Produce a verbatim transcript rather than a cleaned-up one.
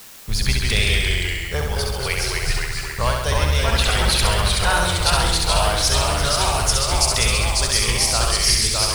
It was a bit dead. There wasn't always, right? They didn't even change times. Now you change times. It's dead. It's dead.